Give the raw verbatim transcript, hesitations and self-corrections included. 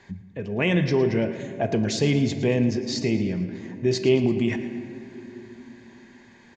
Atlanta, Georgia, at the Mercedes-Benz Stadium. This game would be